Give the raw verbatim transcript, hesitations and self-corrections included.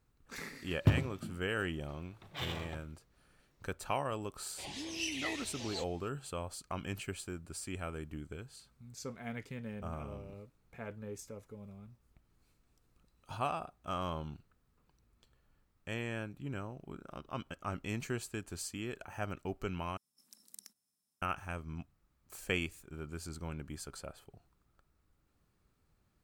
Yeah, Aang looks very young, and Katara looks noticeably older, so I'm interested to see how they do this. Some Anakin and um, uh, Padme stuff going on. Ha, um, and you know, I'm I'm interested to see it. I have an open mind, not have faith that this is going to be successful.